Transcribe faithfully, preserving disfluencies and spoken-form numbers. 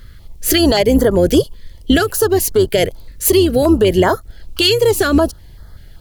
Shri Narendra Modi, Lok Sabha speaker Shri Om Birla, కేంద్ర సామాజిక